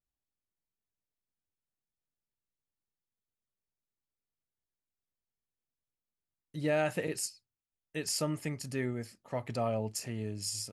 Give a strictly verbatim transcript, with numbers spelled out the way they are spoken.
Yeah, I think it's it's something to do with crocodile tears